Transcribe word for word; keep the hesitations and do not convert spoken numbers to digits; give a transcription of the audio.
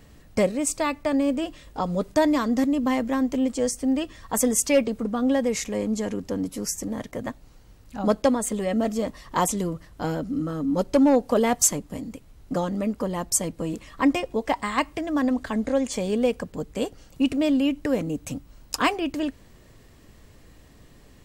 Terrorist act అనేది మొత్తాన్ని అందరినీ భయభ్రాంతుల్ని చేస్తుంది. అసలు స్టేట్ ఇప్పుడు బంగ్లాదేశ్లో ఏం జరుగుతుంది చూస్తున్నారు కదా, మొత్తం అసలు ఎమర్జెన్ అసలు మొత్తము కొలాప్స్ అయిపోయింది, గవర్నమెంట్ కొలాప్స్ అయిపోయి. అంటే ఒక యాక్ట్ని మనం కంట్రోల్ చేయలేకపోతే it may lead to anything and it will